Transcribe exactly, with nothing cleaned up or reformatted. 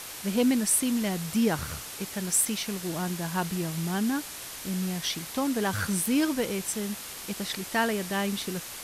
והם מנסים להדיח את הנשיא של רואנדה, הביארמנה, מהשלטון, ולהחזיר בעצם את השליטה לידיים של